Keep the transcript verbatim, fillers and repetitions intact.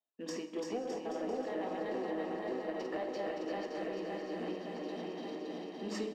Msitu huu unapatikana katikati ya msitu